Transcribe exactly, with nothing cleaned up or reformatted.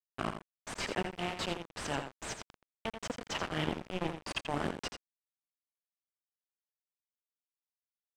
to imagine yourselves into the time being restored.